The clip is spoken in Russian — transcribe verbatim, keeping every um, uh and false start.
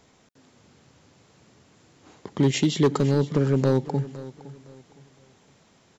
включи телеканал про рыбалку